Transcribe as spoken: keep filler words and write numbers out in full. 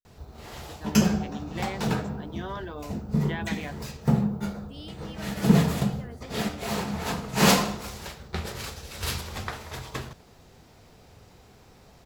¿En inglés, en español o ya variado? Sí, sí, a veces.